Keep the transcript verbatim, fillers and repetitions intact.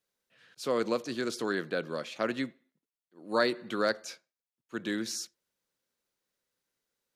So I would love to hear the story of Dead Rush. How did you write, direct, produce,